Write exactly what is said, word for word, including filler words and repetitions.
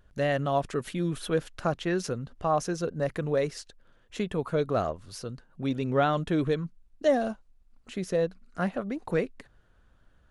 Then, after a few swift touches and passes at neck and waist, she took her gloves, and, wheeling round to him, "There," she said, "I have been quick."